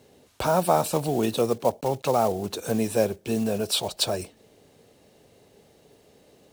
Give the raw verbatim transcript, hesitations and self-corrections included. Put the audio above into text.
Pa fath o fwyd oedd y bobl dlawd yn ei dderbyn yn y tlotai?